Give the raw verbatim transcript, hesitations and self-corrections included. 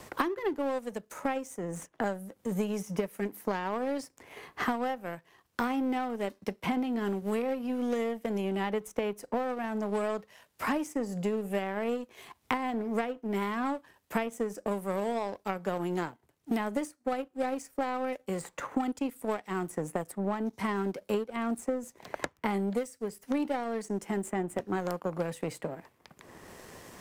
I'm going to go over the prices of these different flowers. However, I know that depending on where you live in the United States or around the world, prices do vary, and right now, prices overall are going up. Now this white rice flower is twenty-four ounces. That's one pound, eight ounces. And this was three dollars and ten cents at my local grocery store.